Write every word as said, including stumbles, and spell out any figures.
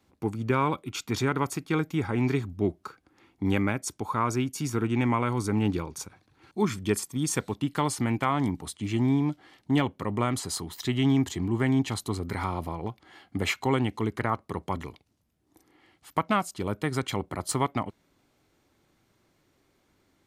povídal i dvacetčtyřletý Heinrich Buck, Němec pocházející z rodiny malého zemědělce. Už v dětství se potýkal s mentálním postižením, měl problém se soustředěním, při mluvení často zadrhával, ve škole několikrát propadl. V patnácti letech začal pracovat na